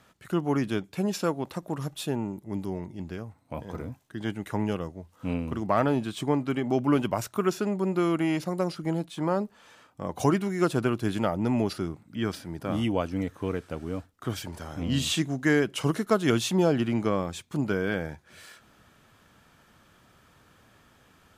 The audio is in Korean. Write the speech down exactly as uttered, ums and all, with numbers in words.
피클볼이 이제 테니스하고 탁구를 합친 운동인데요. 아, 예, 그래요? 굉장히 좀 격렬하고 음. 그리고 많은 이제 직원들이 뭐 물론 이제 마스크를 쓴 분들이 상당수긴 했지만 어, 거리두기가 제대로 되지는 않는 모습이었습니다. 이 와중에 그걸 했다고요? 그렇습니다. 음. 이 시국에 저렇게까지 열심히 할 일인가 싶은데